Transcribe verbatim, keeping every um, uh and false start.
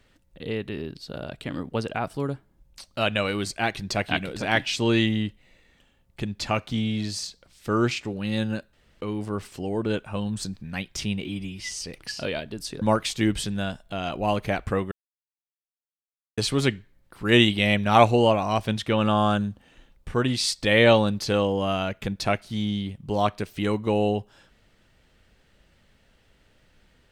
It is, uh, I can't remember, was it at Florida? Uh, no, it was at Kentucky. At no, Kentucky. It was actually Kentucky's first win over Florida at home since nineteen eighty-six. Oh, yeah, I did see that. Mark Stoops in the uh, Wildcat program. This was a gritty game. Not a whole lot of offense going on. Pretty stale until uh, Kentucky blocked a field goal.